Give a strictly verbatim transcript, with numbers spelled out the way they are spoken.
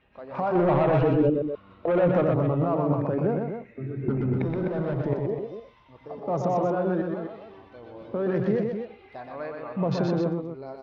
Hal ve hareketi ölen tarafından ne yapılmaktaydı? Gözetlenmekteydi. Hatta sahabeler öyle ki başarılı